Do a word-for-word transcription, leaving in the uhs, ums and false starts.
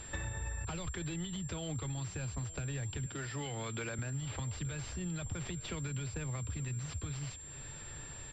Alors que des militants ont commencé à s'installer à quelques jours de la manif anti-bassines, la préfecture des Deux-Sèvres a pris des dispositions.